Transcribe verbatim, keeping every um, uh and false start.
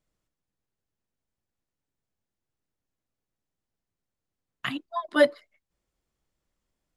I know, but